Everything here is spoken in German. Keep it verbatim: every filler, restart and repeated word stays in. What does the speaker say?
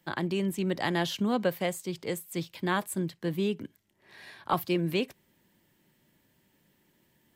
an denen sie mit einer Schnur befestigt ist, sich knarzend bewegen. Auf dem Weg